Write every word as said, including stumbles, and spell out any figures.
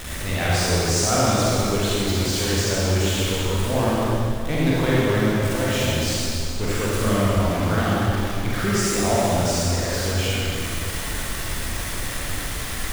The absolute silence with which these mysterious evolutions were performed, and the quavering inflections which were thrown upon the ground, increased the awfulness of the exhibition.